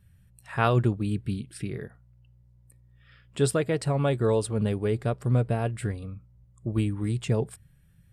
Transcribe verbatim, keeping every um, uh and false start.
How do we beat fear? Just like I tell my girls when they wake up from a bad dream, we reach out